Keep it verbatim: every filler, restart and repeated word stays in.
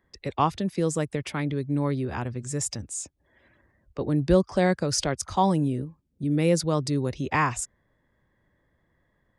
it often feels like they're trying to ignore you out of existence. But when Bill Clerico starts calling you, you may as well do what he asks.